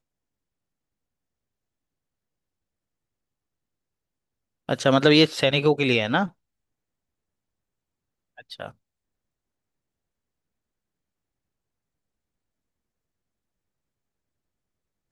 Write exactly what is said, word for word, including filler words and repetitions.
अच्छा, मतलब ये सैनिकों के लिए है ना? अच्छा।